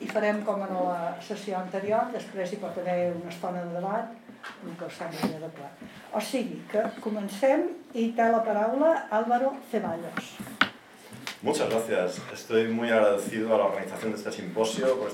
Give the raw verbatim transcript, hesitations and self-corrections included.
I farem com en la sessió anterior, després hi pot haver una estona de debat, com que us sembli adequat. O sigui que comencem y te la paraula Álvaro Ceballos. Muchas gracias. Estoy muy agradecido a la organización de este simposio.